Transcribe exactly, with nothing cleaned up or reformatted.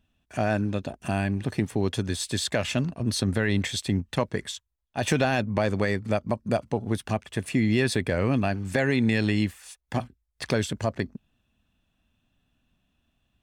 and I'm looking forward to this discussion on some very interesting topics. I should add, by the way, that that book was published a few years ago, and I'm very nearly pu- close to public